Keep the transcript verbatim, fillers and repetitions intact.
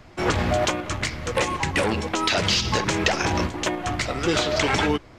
And don't touch the dial. And this is the good.